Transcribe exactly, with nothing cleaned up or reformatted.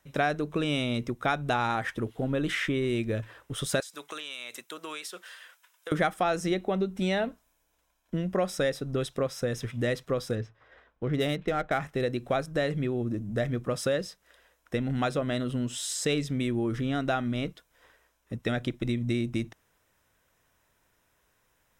entrada do cliente, o cadastro, como ele chega, o sucesso do cliente, tudo isso eu já fazia quando tinha um processo, dois processos, dez processos. Hoje a gente tem uma carteira de quase dez mil, dez mil processos, temos mais ou menos uns seis mil hoje em andamento. A gente tem uma equipe de, de, de